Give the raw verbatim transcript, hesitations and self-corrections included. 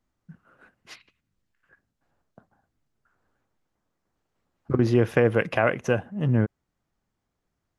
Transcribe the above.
Who was your favorite character in the